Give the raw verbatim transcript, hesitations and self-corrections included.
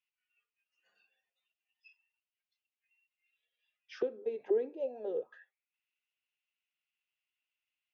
Should be drinking milk.